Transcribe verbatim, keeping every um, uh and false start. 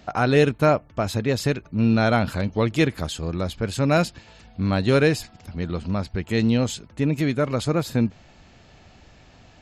alerta pasaría a ser naranja. En cualquier caso, las personas mayores, también los más pequeños, tienen que evitar las horas centrales